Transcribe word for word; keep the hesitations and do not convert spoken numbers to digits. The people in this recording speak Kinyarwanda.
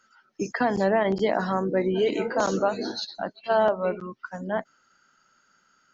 i kantarange ahambariye ikamba atabarukana